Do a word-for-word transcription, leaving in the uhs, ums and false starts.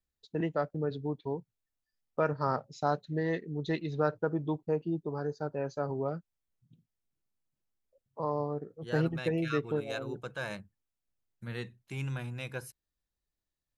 Emotionally काफी मजबूत हो। पर हाँ, साथ में मुझे इस बात का भी दुख है कि तुम्हारे साथ ऐसा हुआ। और कहीं यार ना मैं कहीं क्या देखो बोलूं यार, वो यार। पता है, मेरे तीन महीने का